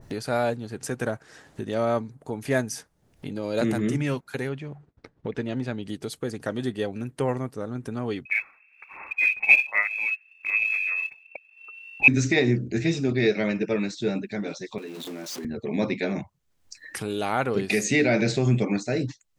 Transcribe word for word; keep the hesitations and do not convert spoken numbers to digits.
diez años, etcétera, tenía confianza y no era tan Ujú. tímido, creo yo. O tenía mis amiguitos, pues en cambio llegué a un entorno totalmente nuevo y Es que, es que siento que realmente para un estudiante cambiarse de colegio es una experiencia traumática, ¿no? claro, Porque es, sí, realmente todo su entorno está ahí.